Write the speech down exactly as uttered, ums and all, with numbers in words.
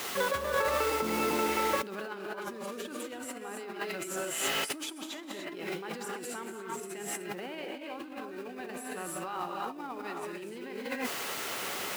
Dobar dan, poštovani slušalci, ja sam Marija Vidas. Slušamo Šenđerge, mađarski ansambl iz Sent Andreje i odbrane numere sa dva albuma, ove zanimljive.